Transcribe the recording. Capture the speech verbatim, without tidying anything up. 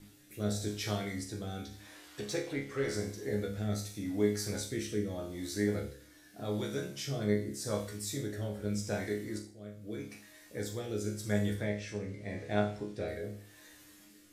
Plus to Chinese demand, particularly present in the past few weeks and especially on New Zealand. Uh, within China itself, consumer confidence data is quite weak, as well as its manufacturing and output data.